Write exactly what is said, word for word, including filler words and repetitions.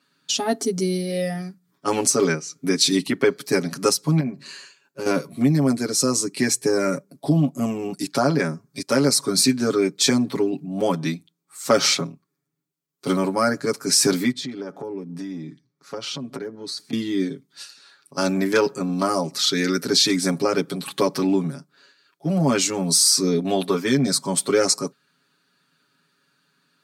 Șate de... Am înțeles. Deci echipa e puternică. Dar spune-mi, mine mă interesează chestia, cum în Italia, Italia se consideră centrul modii, fashion. Prin urmare, cred că serviciile acolo de fashion trebuie să fie la nivel înalt și ele trebuie și exemplare pentru toată lumea. Cum au ajuns moldovenii să construiască